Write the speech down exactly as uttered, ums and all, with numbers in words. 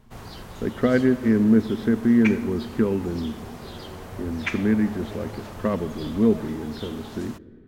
They tried it in Mississippi and it was killed in, in committee, just like it probably will be in Tennessee.